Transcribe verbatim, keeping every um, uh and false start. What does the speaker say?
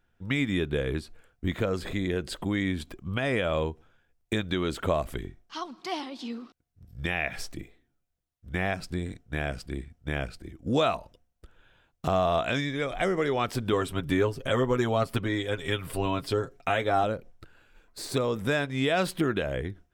media days because he had squeezed mayo into his coffee. How dare you? Nasty. Nasty, nasty, nasty. Well, uh, and you know, everybody wants endorsement deals. Everybody wants to be an influencer. I got it. So then yesterday,